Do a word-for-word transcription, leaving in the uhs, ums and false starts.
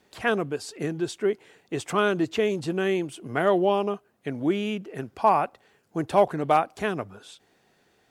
cannabis industry is trying to change the names marijuana and weed and pot when talking about cannabis.